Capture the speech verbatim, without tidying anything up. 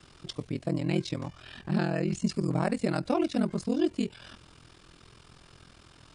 pitanje, nećemo istinski odgovarati na to, ali će nam poslužiti